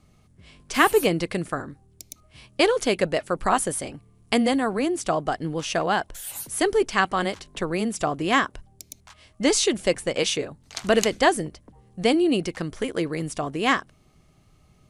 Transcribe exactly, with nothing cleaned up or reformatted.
Tap again to confirm. It'll take a bit for processing, and then a reinstall button will show up. Simply tap on it to reinstall the app. This should fix the issue, but if it doesn't, then you need to completely reinstall the app.